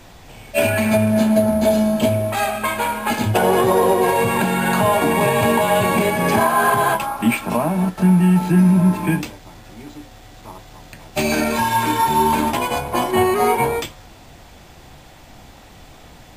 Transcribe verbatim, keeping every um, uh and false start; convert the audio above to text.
Die Straßen, die sind für